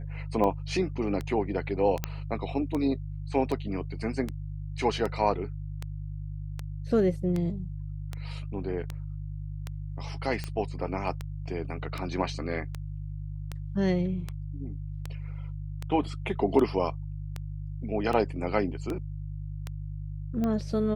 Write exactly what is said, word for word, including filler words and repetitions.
そのシンプルな競技だけど、なんか本当にその時によって全然調子が変わるそうですね。ので、深いスポーツだなってなんか感じましたね。はい。うん、どうです？結構ゴルフはもうやられて長いんです？まあ、その、